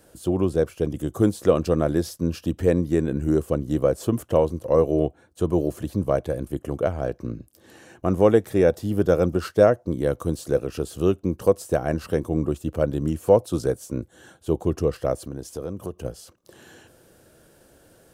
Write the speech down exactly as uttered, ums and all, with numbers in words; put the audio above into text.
Solo-selbstständige Künstler und Journalisten Stipendien in Höhe von jeweils fünftausend Euro zur beruflichen Weiterentwicklung erhalten. Man wolle Kreative darin bestärken, ihr künstlerisches Wirken trotz der Einschränkungen durch die Pandemie fortzusetzen, so Kulturstaatsministerin Grütters.